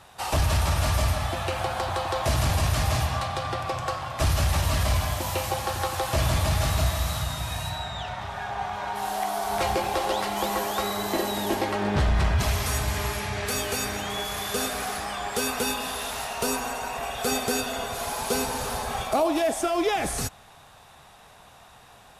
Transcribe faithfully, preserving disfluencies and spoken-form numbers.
Oh yes, oh yes!